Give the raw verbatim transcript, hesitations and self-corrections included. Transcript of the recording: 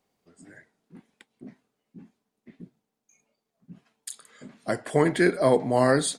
I pointed out Mars